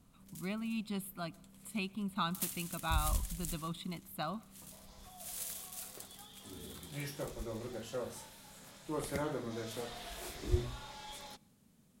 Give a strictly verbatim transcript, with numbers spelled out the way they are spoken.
really just like taking time to think about the devotion itself. Ništa, pa dobro, dešava se. To se radimo dešava.